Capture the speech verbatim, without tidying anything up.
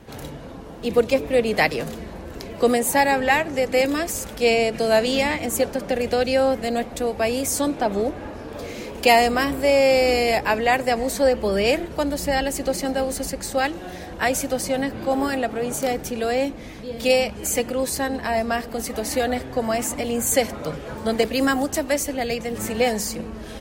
¿Y por qué es prioritario? Comenzar a hablar de temas que todavía en ciertos territorios de nuestro país son tabú, que además de hablar de abuso de poder cuando se da la situación de abuso sexual, hay situaciones como en la provincia de Chiloé que se cruzan además con situaciones como es el incesto, donde prima muchas veces la ley del silencio.